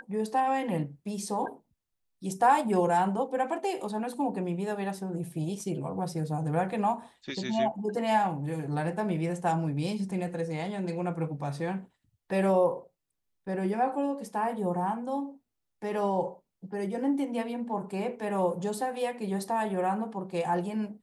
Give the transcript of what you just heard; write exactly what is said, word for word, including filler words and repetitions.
Yo estaba en el piso y estaba llorando, pero aparte, o sea, no es como que mi vida hubiera sido difícil o algo así, o sea, de verdad que no. Sí, Yo sí, tenía, sí. yo tenía- yo- la neta, mi vida estaba muy bien, yo tenía trece años, ninguna preocupación, pero, pero yo me acuerdo que estaba llorando, pero, pero yo no entendía bien por qué, pero yo sabía que yo estaba llorando porque alguien